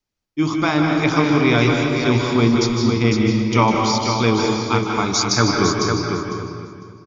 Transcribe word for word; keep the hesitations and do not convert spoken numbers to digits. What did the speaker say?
Uwchben echolaethwriaeth lluwchwynt hyn, jobs, clywch, arfbais, tewdwr.